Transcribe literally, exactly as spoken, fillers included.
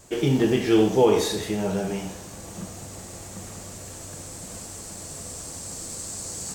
individual voice, if you know what I mean.